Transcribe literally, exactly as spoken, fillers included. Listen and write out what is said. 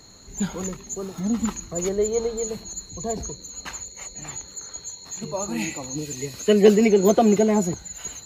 बोले बोले हाँ ये ले ये ले ये ले उठा इसको। चल जल्दी निकल गौतम, निकल यहाँ से।